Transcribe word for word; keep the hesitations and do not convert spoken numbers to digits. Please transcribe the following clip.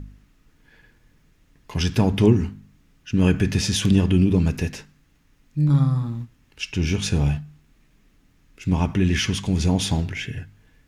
Quand j'étais en tôle, je me répétais ces souvenirs de nous dans ma tête. Non. Je te jure, c'est vrai. Je me rappelais les choses qu'on faisait ensemble. J'ai,